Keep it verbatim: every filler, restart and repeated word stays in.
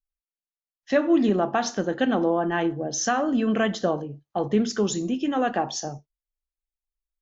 Feu bullir la pasta de caneló en aigua, sal i un raig d'oli, el temps que us indiquin a la capsa.